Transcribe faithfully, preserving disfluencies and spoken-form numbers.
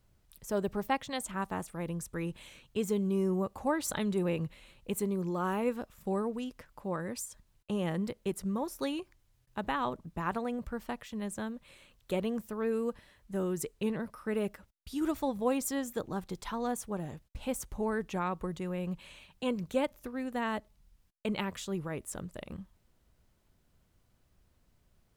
So the Perfectionist Half-Assed Writing Spree is a new course I'm doing. It's a new live four-week course, and it's mostly about battling perfectionism, getting through those inner critic, beautiful voices that love to tell us what a piss poor job we're doing, and get through that and actually write something.